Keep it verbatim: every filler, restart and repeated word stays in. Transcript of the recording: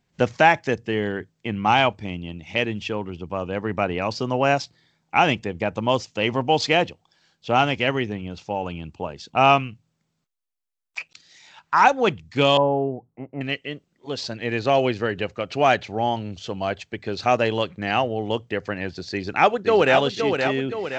the fact that they're, in my opinion, head and shoulders above everybody else in the West, I think they've got the most favorable schedule. So I think everything is falling in place. Um, I would go, and, it, and listen, it is always very difficult. That's why it's wrong so much, because how they look now will look different as the season. I would go with L S U.